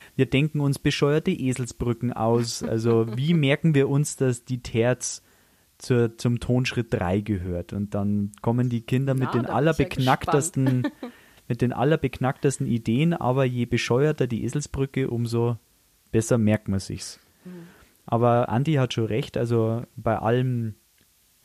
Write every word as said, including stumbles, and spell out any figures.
Wir denken uns bescheuerte Eselsbrücken aus. Also wie merken wir uns, dass die Terz zur, zum Tonschritt drei gehört? Und dann kommen die Kinder mit Na, den allerbeknacktesten, ja mit den allerbeknacktesten Ideen, aber je bescheuerter die Eselsbrücke, umso besser merkt man sich's. Mhm. Aber Andi hat schon recht, also bei allem